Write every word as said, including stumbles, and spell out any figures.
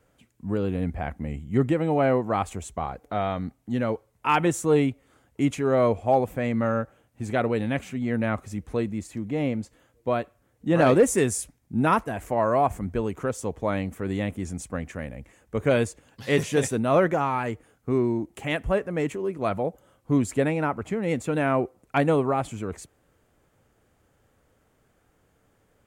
really didn't impact me. You're giving away a roster spot. Um, you know, obviously, Ichiro, Hall of Famer. He's got to wait an extra year now because he played these two games. But, you know, right. this is not that far off from Billy Crystal playing for the Yankees in spring training because it's just another guy who can't play at the major league level, who's getting an opportunity. And so now I know the rosters are expensive.